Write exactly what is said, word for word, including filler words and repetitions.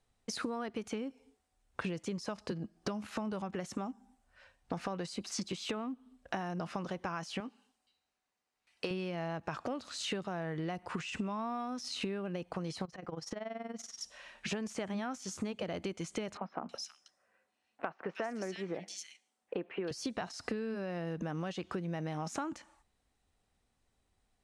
souvent répété que j'étais une sorte d'enfant de remplacement, d'enfant de substitution, euh, d'enfant de réparation. Et euh, par contre, sur euh, l'accouchement, sur les conditions de sa grossesse, je ne sais rien, si ce n'est qu'elle a détesté être enceinte. Parce que ça, elle me le disait. Et puis aussi parce que euh, ben moi, j'ai connu ma mère enceinte.